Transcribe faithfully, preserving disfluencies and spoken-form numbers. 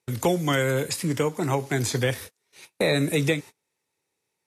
Kom uh, stuurt ook een hoop mensen weg. En ik denk